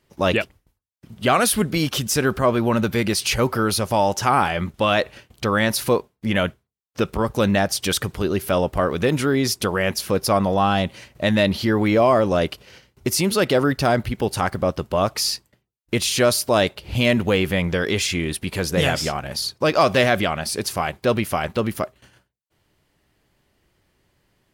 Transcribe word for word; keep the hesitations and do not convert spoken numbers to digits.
Like, yep. Giannis would be considered probably one of the biggest chokers of all time, but Durant's foot, you know, the Brooklyn Nets just completely fell apart with injuries. Durant's foot's on the line. And then here we are. Like, it seems like every time people talk about the Bucks, it's just like hand waving their issues because they yes. have Giannis. Like, oh, they have Giannis. It's fine. They'll be fine. They'll be fine.